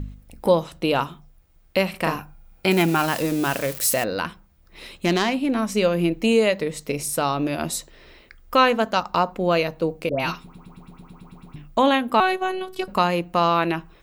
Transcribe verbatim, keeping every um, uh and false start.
kohtia ehkä enemmällä ymmärryksellä. Ja näihin asioihin tietysti saa myös kaivata apua ja tukea. Olen kaivannut ja kaipaan